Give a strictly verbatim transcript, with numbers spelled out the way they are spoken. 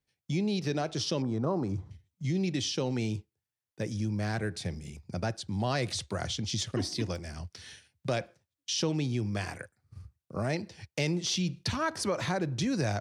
You need to not just show me you know me, you need to show me that you matter to me. Now that's my expression. She's going to steal it now, but show me you matter, right? And she talks about how to do that